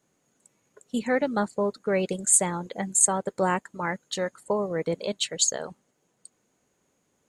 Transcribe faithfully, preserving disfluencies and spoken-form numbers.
He heard a muffled, grating sound and saw the black mark jerk forward an inch or so.